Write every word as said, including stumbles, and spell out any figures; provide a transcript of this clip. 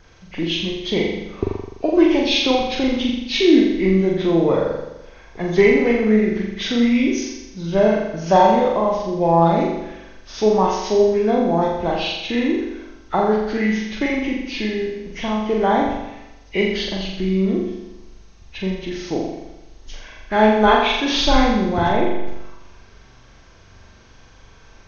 Just ten. Or we can store twenty-two in the drawer. And then when we retrieve the value of y for my formula y plus two, I retrieve twenty-two, calculate x as being twenty-four. Now in much the same way,